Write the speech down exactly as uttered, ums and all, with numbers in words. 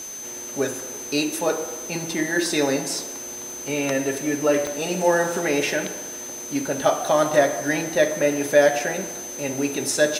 with eight foot interior ceilings. And if you'd like any more information, you can contact Green Tech Manufacturing, and we can set